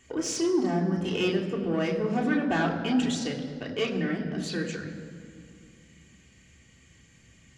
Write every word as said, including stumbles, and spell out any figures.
It was soon done with the aid of the boy, who hovered about, interested but ignorant of surgery.